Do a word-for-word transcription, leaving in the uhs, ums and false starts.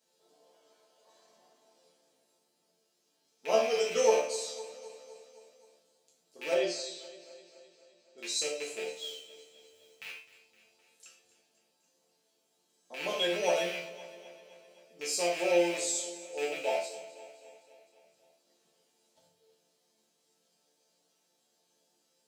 Run with endurance the race that is set before us. On Monday morning, the sun rose over Boston.